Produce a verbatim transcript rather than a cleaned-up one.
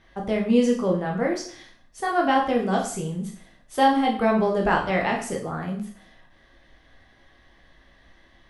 about their musical numbers, some about their love scenes, some had grumbled about their exit lines.